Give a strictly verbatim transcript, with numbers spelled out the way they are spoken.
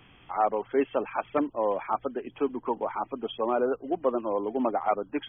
caabo Faysal Xasan oo xaafada Etoobiko oo xaafada Soomaalida ugu badan oo lagu magacaabo